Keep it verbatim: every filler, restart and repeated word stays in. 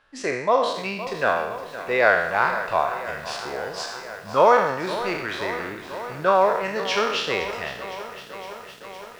You see, most need to know they are not taught in schools, nor in the newspapers they read, nor in the church they attend.